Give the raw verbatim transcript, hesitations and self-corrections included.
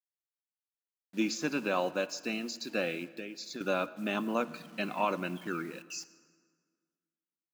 The citadel that stands today dates to the Mamluk and Ottoman periods.